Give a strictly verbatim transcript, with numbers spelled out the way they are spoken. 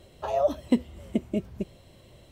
哎呦！